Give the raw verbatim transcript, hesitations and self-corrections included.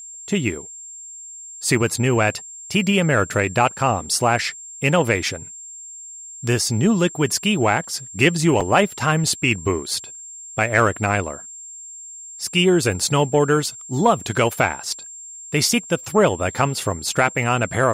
to you. See what's new at tdameritrade.com slash innovation. This new liquid ski wax gives you a lifetime speed boost. By Eric Nyler. Skiers and snowboarders love to go fast. They seek the thrill that comes from strapping on a pair of